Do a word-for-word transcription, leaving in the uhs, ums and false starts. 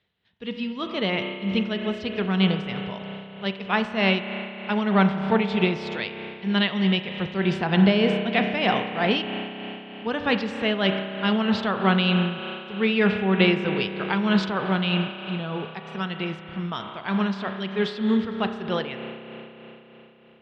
But if you look at it and think, like, let's take the running example. Like, if I say, I want to run for forty-two days straight, and then I only make it for thirty-seven days, like, I failed, right? What if I just say, like, I want to start running three or four days a week, or I want to start running, you know, X amount of days per month, or I want to start, like, there's some room for flexibility in it.